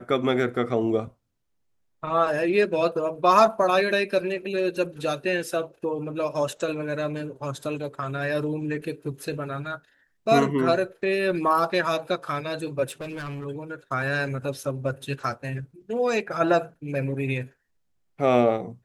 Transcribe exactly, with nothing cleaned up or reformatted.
कब मैं घर का खाऊंगा। हाँ यार, ये बहुत अब बाहर पढ़ाई वढ़ाई करने के लिए जब जाते हैं सब, तो मतलब हॉस्टल वगैरह में हॉस्टल का खाना या रूम लेके खुद से बनाना। पर हम्म हम्म। घर पे माँ के हाथ का खाना जो बचपन में हम लोगों ने खाया है, मतलब सब बच्चे खाते हैं, वो एक अलग मेमोरी है। हाँ